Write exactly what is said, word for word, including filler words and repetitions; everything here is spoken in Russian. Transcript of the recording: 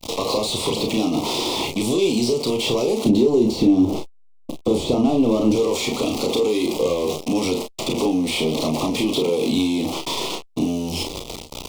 по классу фортепиано. И вы из этого человека делаете профессионального аранжировщика, который э, может при помощи там, компьютера и э,